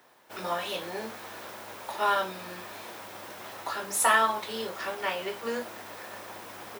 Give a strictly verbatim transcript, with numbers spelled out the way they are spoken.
หมอเห็นความความเศร้าที่อยู่ข้างในลึก